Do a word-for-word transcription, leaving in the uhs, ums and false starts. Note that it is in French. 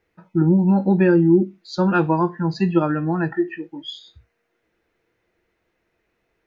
Le mouvement Oberio semble avoir influencé durablement la culture russe.